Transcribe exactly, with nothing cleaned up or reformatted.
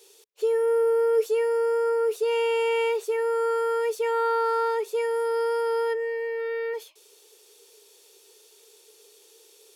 ヒューヒューヒェヒューヒョーヒュー